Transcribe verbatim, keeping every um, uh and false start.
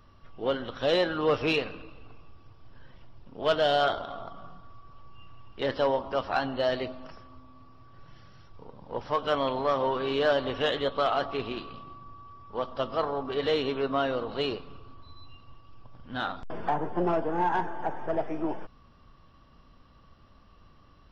والخير الوفير، ولا يتوقف عن ذلك. وفقنا الله إياه لفعل طاعته والتقرب إليه بما يرضيه. نعم. أهل السنة والجماعة السلفيون